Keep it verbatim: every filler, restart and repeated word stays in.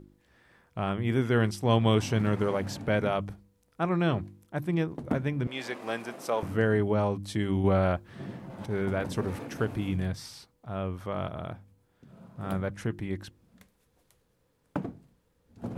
Um, either they're in slow motion or they're like sped up. I don't know. I think it. I think the music lends itself very well to uh, to that sort of trippiness of uh, uh, that trippy. Exp-